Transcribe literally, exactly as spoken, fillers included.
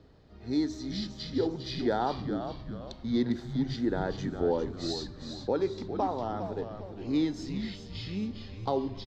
Resisti ao diabo e ele fugirá de vós. Olha que palavra, resistir ao diabo.